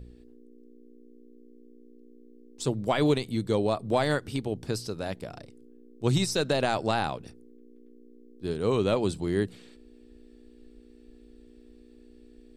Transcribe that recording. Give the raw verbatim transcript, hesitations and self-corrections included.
So why wouldn't you go up? Why aren't people pissed at that guy? Well, he said that out loud. That, oh, that was weird.